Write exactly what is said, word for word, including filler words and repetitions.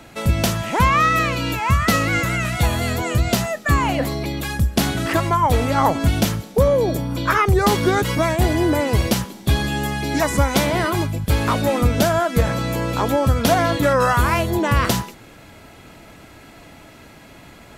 Hey, hey, baby. Come on, y'all. Woo, I'm your good thing, man. Yes, I am. I wanna love you. I wanna love you right now.